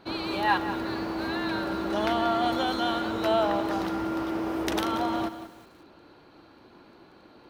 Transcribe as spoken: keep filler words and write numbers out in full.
Yeah. La, la, la, la.